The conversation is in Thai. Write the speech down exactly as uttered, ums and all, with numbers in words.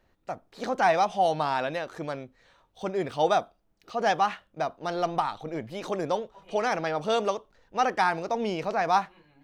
แต่พี่เข้าใจว่าพอมาแล้วเนี่ยคือมันคนอื่นเขาแบบเข้าใจปะแบบมันลำบากคนอื่นพี่คนอื่นต้องโพสหน้าทำไมมาเพิ่มแล้วมาตรการมันก็ต้องมีเข้าใจปะ